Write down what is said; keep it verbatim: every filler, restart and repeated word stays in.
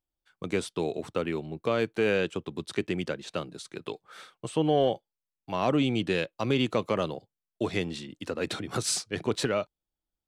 まあゲストお二人を迎えてちょっとぶつけてみたりしたんですけど、その、まあ、ある意味でアメリカからのお返事いただいております。えこちら